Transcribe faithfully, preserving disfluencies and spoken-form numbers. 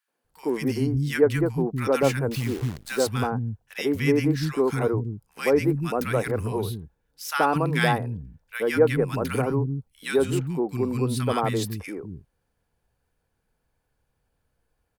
को विधि यज्ञको प्रदर्शन थियो, जसमा ऋग्वेदिक श्लोकहरू, वैदिक मन्त्र हेर्नुहोस्, सामन गायन र यज्ञ मन्त्रहरू, यजुगको गुनगुन समावेश थियो।